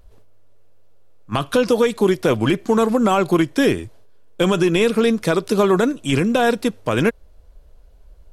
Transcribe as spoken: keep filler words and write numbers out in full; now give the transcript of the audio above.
மக்கள் தொகை குறித்த விழிப்புணர்வு நாள் குறித்து எமது நேயர்களின் கருத்துகளுடன் இரண்டாயிரத்தி பதினெட்டு